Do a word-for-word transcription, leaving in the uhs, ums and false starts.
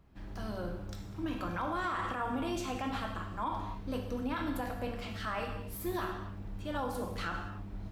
เออพูดใหม่ก่อนเนาะว่าเราไม่ได้ใช้การผ่าตัดเนาะเหล็กตัวเนี้ยมันจะเป็นคล้ายๆเสื้อที่เราสวมทับ